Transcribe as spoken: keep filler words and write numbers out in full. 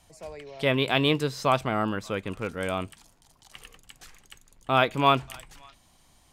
I saw where you were. Okay, I need, I need to slash my armor so I can put it right on. Alright, come on.